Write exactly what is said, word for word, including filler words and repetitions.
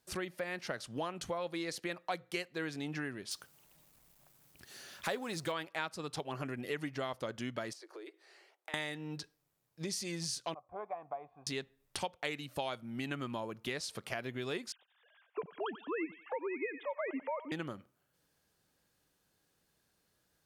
three Fantrax, one twelve E S P N. I get there is an injury risk. Hayward is going outside the top one hundred in every draft I do, basically. And this is, on a per-game basis here, top eighty-five minimum, I would guess, for category leagues. Minimum.